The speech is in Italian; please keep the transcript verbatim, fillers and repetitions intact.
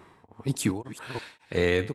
i Cure. E